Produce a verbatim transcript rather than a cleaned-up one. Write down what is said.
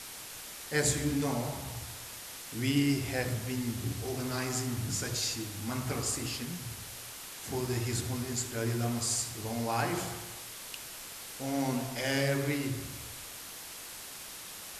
As you know, we have been organizing such mantra session for the His Holiness Dalai Lama's long life on every